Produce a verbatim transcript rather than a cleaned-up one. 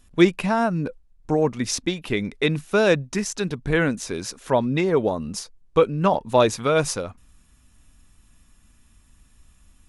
We can, broadly speaking, infer distant appearances from near ones, but not vice versa.